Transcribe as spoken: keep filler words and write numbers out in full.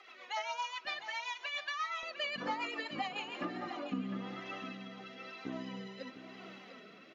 baby, baby, baby, baby.